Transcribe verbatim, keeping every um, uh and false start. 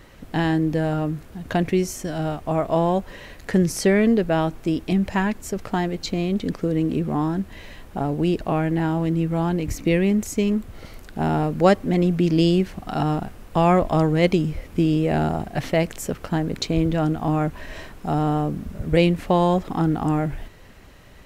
And um, countries uh, are all concerned about the impacts of climate change, including Iran. Uh, we are now in Iran experiencing uh, what many believe uh, are already the uh, effects of climate change on our uh, rainfall, on our